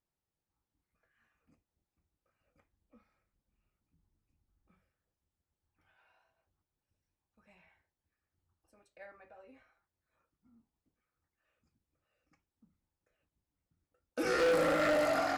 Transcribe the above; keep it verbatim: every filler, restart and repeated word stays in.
Okay, so much air in my belly.